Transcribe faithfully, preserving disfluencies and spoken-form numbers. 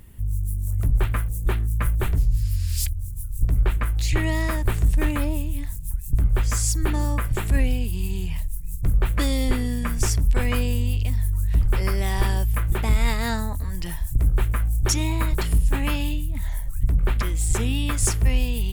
Drug free, smoke free, booze free, love bound, debt free, disease free.